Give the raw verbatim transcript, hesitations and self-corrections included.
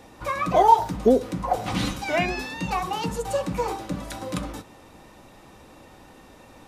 어? 오? 땡. 다메이지 체크.